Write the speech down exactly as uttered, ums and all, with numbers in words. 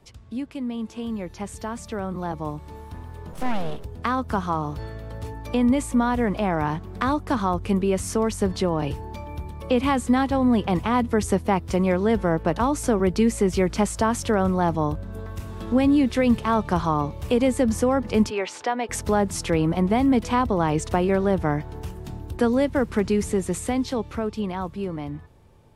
You can maintain your testosterone level. three. Alcohol. In this modern era, alcohol can be a source of joy. It has not only an adverse effect on your liver but also reduces your testosterone level. When you drink alcohol, it is absorbed into your stomach's bloodstream and then metabolized by your liver. The liver produces essential protein albumin.